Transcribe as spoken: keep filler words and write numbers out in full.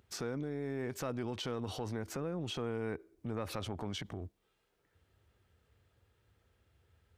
ציין היצע הדירות שהמחוז מייצר היום, או שלדעתך יש מקום לשיפור?